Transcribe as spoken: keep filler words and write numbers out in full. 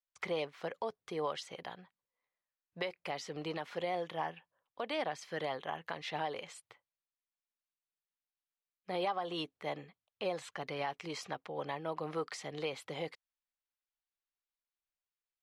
skrev för åttio år sedan. Böcker som dina föräldrar och deras föräldrar kanske har läst. När jag var liten älskade jag att lyssna på när någon vuxen läste högt.